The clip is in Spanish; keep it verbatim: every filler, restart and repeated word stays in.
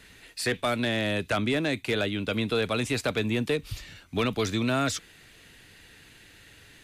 Sepan eh, también eh, que el Ayuntamiento de Palencia está pendiente, bueno, pues de unas